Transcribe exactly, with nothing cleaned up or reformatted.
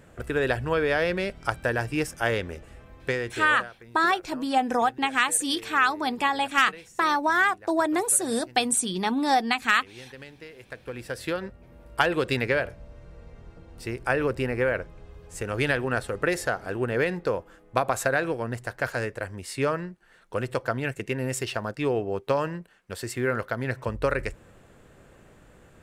a partir de las nueve a eme hasta las diez a emeค่ะป้ายทะเบียนรถนะคะสีขาวเหมือนกันเลยค่ะแต่ว่าตัวหนังสือเป็นสีน้ำเงินนะคะ evidentemente esta actualización algo tiene que ver sí algo tiene que ver se nos viene alguna sorpresa algún evento va a pasar algo con estas cajas de transmisión con estos camiones que tienen ese llamativo botón no sé si vieron los camiones con torre que